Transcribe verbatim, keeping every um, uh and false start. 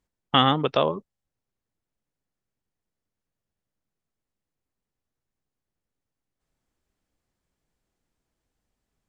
हाँ हाँ बताओ।